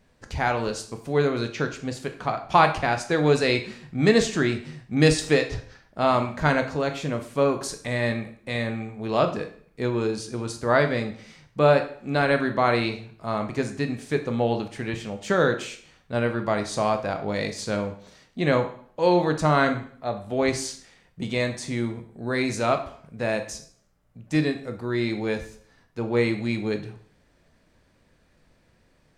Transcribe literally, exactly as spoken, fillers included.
Catalyst. Before there was a Church Misfit co- podcast, there was a ministry misfit um, kind of collection of folks, and and we loved it. It was it was thriving, but not everybody, um, because it didn't fit the mold of traditional church, not everybody saw it that way. So, you know, over time, a voice began to raise up that didn't agree with the way we would